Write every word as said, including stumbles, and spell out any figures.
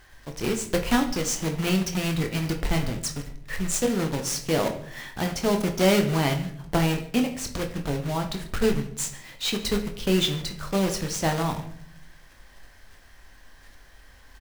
The Countess had maintained her independence with considerable skill until the day when, by an inexplicable want of prudence, she took occasion to close her salon.